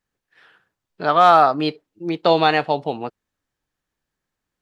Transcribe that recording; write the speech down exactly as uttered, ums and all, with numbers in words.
แล้วก็มี มีโตมาเนี่ย พอผม